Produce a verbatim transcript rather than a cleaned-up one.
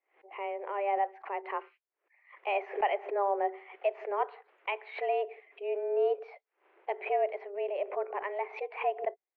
Okay, oh yeah, that's quite tough. It's, but it's normal. It's not. Actually, you need, a period is a really important part. Unless you take the